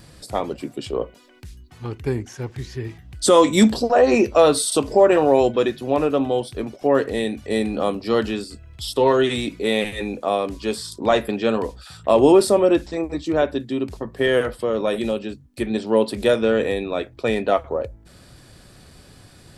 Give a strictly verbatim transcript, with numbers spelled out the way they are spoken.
It's time with you for sure. Oh, thanks. I appreciate it. So you play a supporting role, but it's one of the most important in um, George's story and um, just life in general. Uh, what were some of the things that you had to do to prepare for, like, you know, just getting this role together and like playing Doc right?